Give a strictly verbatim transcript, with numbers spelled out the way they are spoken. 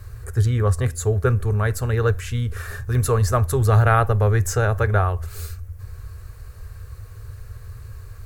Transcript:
kteří vlastně chcou ten turnaj co nejlepší, zatímco oni se tam chcou zahrát a bavit se a tak dál.